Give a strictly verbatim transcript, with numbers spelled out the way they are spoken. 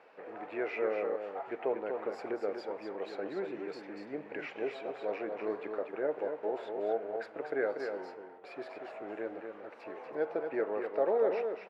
Где же бетонная консолидация в Евросоюзе, если им пришлось отложить до декабря вопрос о экспроприации российских суверенных активов? Это первое. Второе,